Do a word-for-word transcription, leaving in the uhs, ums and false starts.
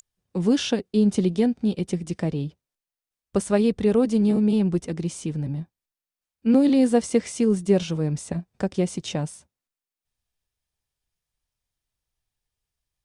Выше и интеллигентнее этих дикарей. По своей природе не умеем быть агрессивными. Ну или изо всех сил сдерживаемся, как я сейчас.